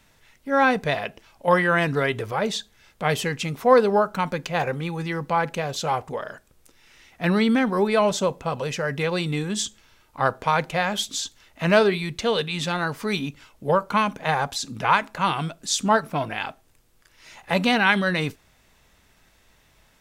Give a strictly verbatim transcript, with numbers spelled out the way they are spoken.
your iPad, or your Android device by searching for the WorkComp Academy with your podcast software. And remember, we also publish our daily news, our podcasts, and other utilities on our free work comp apps dot com smartphone app. Again, I'm Renee.